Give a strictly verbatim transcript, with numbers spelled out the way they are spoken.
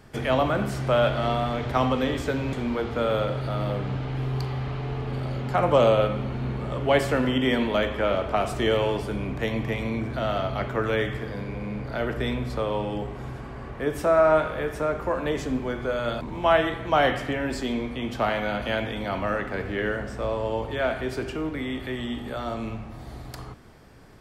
Elements, but uh, combination with a um, kind of a Western medium like uh, pastels and painting, uh, acrylic and everything. So it's a it's a coordination with uh, my my experience in, in China and in America here. So yeah, it's a truly a um,